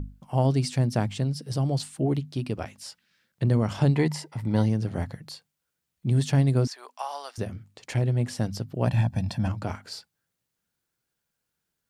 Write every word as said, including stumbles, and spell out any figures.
all these transactions is almost forty gigabytes, and there were hundreds of millions of records. And he was trying to go through all of them to try to make sense of what happened to Mount Gox.